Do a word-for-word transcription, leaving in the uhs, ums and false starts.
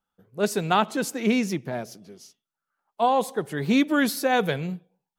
Listen, not just the easy passages. All Scripture. Hebrews seven